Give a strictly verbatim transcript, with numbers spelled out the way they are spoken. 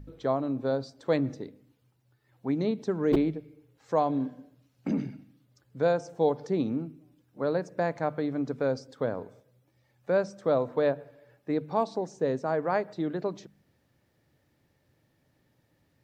John and verse twenty. We need to read from verse fourteen. Well, let's back up even to verse twelve. Verse twelve, where the apostle says, I write to you, little children,